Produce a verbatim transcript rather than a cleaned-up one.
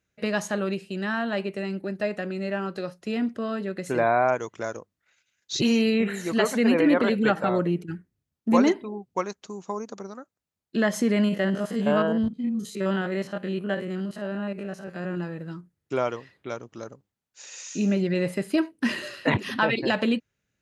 pegas al original, hay que tener en cuenta que también eran otros tiempos, yo qué sé. Claro, claro. Y Sí, yo La creo que se Sirenita es mi debería película respetar. favorita. ¿Cuál es Dime. tu cuál es tu favorita, perdona? La Sirenita, entonces yo iba con Ah, mucha ilusión a ver esa película, tenía muchas ganas de que la sacaran, la verdad. claro, claro, claro. Y me llevé decepción. A ver, la película